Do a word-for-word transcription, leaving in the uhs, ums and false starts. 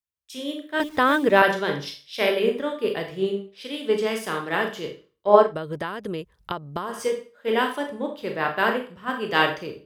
चीन का तांग राजवंश शैलेंद्रों के अधीन श्रीविजय साम्राज्य और बग़दाद में अब्बासिद ख़िलाफ़त मुख्य व्यापारिक भागीदार थे।